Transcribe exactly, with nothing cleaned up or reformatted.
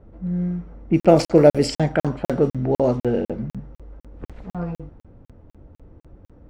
Mm. Il pense qu'on avait cinquante fagots de bois de... Ah oui.